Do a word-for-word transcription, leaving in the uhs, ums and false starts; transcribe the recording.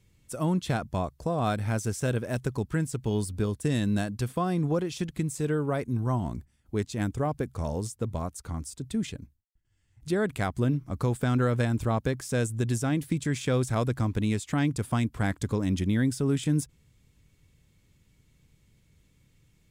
Its own chatbot Claude has a set of ethical principles built in that define what it should consider right and wrong, which Anthropic calls the bot's constitution. Jared Kaplan, a co-founder of Anthropic, says the design feature shows how the company is trying to find practical engineering solutions